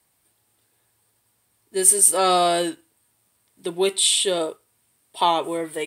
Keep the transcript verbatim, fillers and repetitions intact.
This is uh the witch uh, pot, wherever they